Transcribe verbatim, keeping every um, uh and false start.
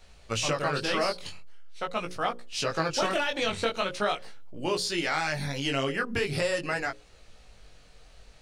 A Shuck on, on a truck? Shuck on a truck? Shuck on a truck? When can I be on Shuck on a truck? We'll see. I, you know, your big head might not...